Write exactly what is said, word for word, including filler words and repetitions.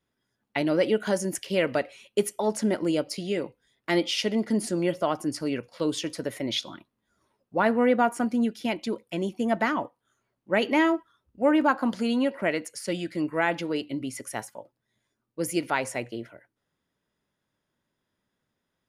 I know that your cousins care, but it's ultimately up to you, and it shouldn't consume your thoughts until you're closer to the finish line. Why worry about something you can't do anything about? Right now, worry about completing your credits so you can graduate and be successful, was the advice I gave her.